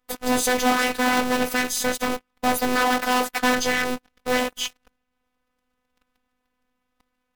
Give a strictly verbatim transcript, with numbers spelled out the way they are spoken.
The central anchor of the defense system was the Malakoff Khanjan Bridge.